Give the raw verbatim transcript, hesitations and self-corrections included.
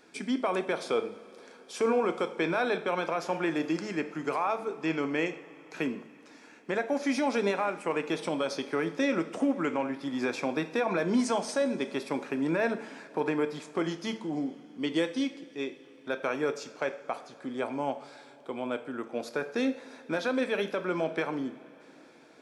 Subies par les personnes. Selon le code pénal, elle permet de rassembler les délits les plus graves dénommés crimes. Mais la confusion générale sur les questions d'insécurité, le trouble dans l'utilisation des termes, la mise en scène des questions criminelles pour des motifs politiques ou médiatiques, et la période s'y prête particulièrement, comme on a pu le constater, n'a jamais véritablement permis